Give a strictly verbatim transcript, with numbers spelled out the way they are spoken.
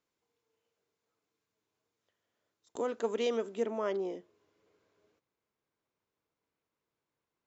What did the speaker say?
сколько время в германии